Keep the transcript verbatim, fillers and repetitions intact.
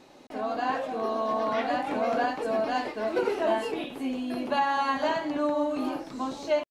תורה תורה תורה תורה ציווה לנו משה